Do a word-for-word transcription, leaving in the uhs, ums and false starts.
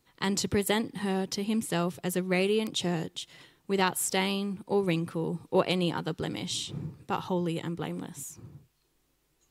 and to present her to himself as a radiant church without stain or wrinkle or any other blemish, but holy and blameless.